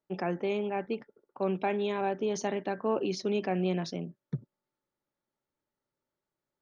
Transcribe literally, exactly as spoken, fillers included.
kalteengatik konpainia bati ezarritako isunik handiena zen.